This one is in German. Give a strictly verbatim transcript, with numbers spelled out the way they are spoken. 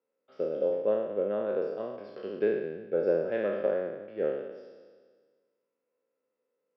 Laufbahn übernahm er das Amt des Präsidenten bei seinem Heimatverein Biarritz.